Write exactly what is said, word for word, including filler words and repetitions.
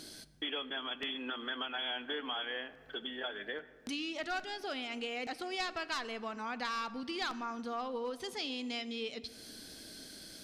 ပြီးတော့မြန်မာပြည်မြန်မာနိုင်ငံတွင်းမှာလည်းဆိုပြီးရတယ်လေဒီအတော်တွင်းဆိုရင်အငယ်အစိုးရဘက်ကလည်းပေါ့နော်ဒါဘူးတီတောင်မောင်ကျော်ကိုစစ်စင်ရေးနယ်မြေ